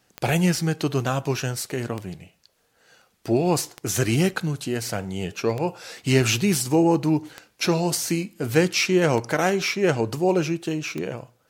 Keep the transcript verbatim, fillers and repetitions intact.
Preniesme to do náboženskej roviny. Pôst, zrieknutie sa niečoho, je vždy z dôvodu čohosi väčšieho, krajšieho, dôležitejšieho.